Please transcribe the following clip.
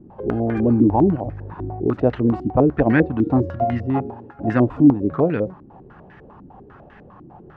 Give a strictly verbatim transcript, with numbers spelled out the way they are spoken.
au mois de novembre au théâtre municipal permettent de sensibiliser les enfants des écoles